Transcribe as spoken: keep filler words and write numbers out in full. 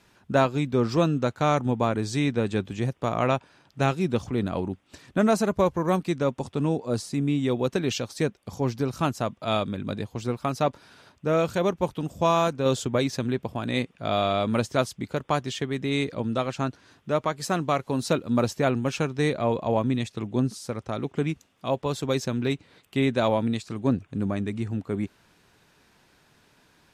د هغوی د ژوند د کار مبارزې د جدوجهد په اړه د هغوی د خولې نه اورو. نن راسره په پروګرام کې د پښتنو سیمې یو وتلی شخصیت خوشدل خان صاحب مېلمه دی. خوشدل خان صاحب د خیبر پښتونخوا د صوبایي اسمبلي پخوانی مرستیال سپیکر پاتې شوی دی او همدغه شان د پاکستان بار کونسل مرستیال مشر دی او عوامي نېشنل ګوند سره تعلق لري او په صوبایي اسمبلي کې د عوامي نېشنل ګوند نمائندګي هم کوي.